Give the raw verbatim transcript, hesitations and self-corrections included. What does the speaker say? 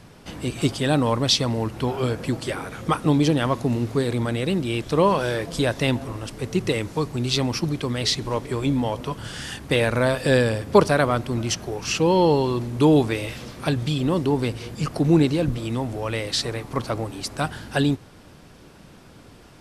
e, e che la norma sia molto eh, più chiara, ma non bisognava comunque rimanere indietro, eh, chi ha tempo non aspetti tempo, e quindi ci siamo subito messi proprio in moto per eh, portare avanti un discorso dove Albino, dove il comune di Albino vuole essere protagonista all'interno